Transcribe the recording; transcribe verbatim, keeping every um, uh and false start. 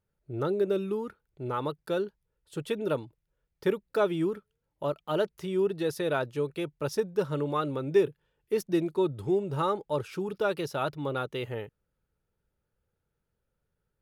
नंगनल्लूर, नामक्कल, सुचिंद्रम, थिरुक्कावीयूर और आलथ्थियूर जैसे राज्यों के प्रसिद्ध हनुमान मंदिर इस दिन को धूमधाम और शूरता के साथ मनाते हैं।